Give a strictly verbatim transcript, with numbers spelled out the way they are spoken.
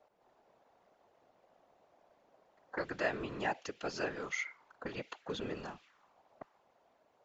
когда меня ты позовешь, клип кузьмина.